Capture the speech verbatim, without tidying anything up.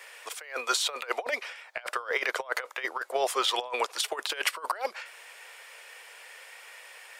The Fan this Sunday morning. After our eight o'clock update, Rick Wolf is along with the Sports Edge program.